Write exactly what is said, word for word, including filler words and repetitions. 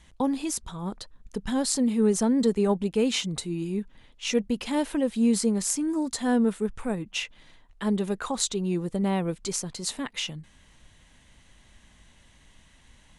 On his part, the person who is under the obligation to you should be careful of using a single term of reproach and of accosting you with an air of dissatisfaction.